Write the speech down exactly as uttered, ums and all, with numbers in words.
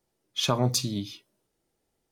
Charentilly.